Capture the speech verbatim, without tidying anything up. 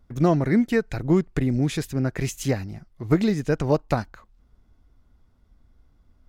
В грибном рынке торгуют преимущественно крестьяне. Выглядит это вот так.